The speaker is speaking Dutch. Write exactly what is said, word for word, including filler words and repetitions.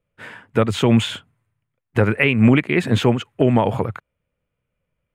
dat het soms, dat het één moeilijk is en soms onmogelijk.